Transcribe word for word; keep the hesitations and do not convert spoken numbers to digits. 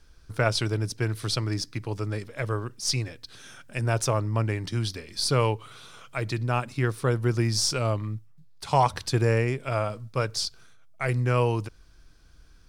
faster than it's been for some of these people than they've ever seen it. And that's on Monday and Tuesday. So I did not hear Fred Ridley's um, talk today, uh, but I know that